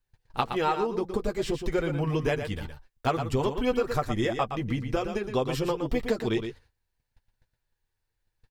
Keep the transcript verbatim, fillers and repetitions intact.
আপনি আদৌ দক্ষতাকে সত্যিকারের মূল্য দেন কিনা, কারণ জনপ্রিয়তার খাতিরে আপনি বিদ্বানদের গবেষণা উপেক্ষা করে